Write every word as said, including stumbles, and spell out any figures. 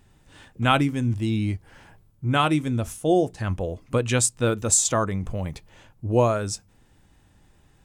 Not even the not even the full temple, but just the the starting point was